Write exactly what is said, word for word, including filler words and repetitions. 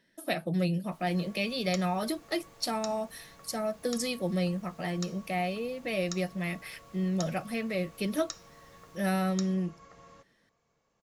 sức khỏe của mình, hoặc là những cái gì đấy nó giúp ích cho cho tư duy của mình, hoặc là những cái về việc mà, ừm, mở rộng thêm về kiến thức. Ờm